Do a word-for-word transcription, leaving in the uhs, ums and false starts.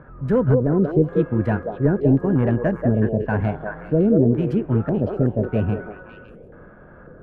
जो भगवान शिव की पूजा या इनको निरंतर स्मरण करता है, स्वयं नंदी जी उनका रक्षण करते हैं।